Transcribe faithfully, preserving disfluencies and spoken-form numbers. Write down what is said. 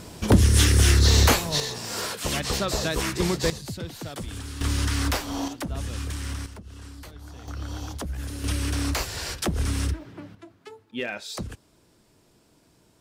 That sub, that inward bass is so subby. I love it. So sick. Yes.